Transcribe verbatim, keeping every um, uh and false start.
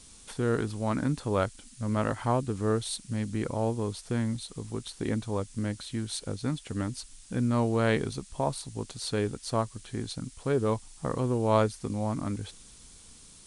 If there is one intellect, no matter how diverse may be all those things of which the intellect makes use as instruments, in no way is it possible to say that Socrates and Plato are otherwise than one understanding.